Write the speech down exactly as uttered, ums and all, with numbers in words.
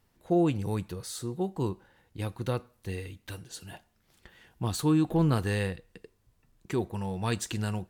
行為においてはすごく役立っていったんですね。まあそういうこんなで今日この毎月なの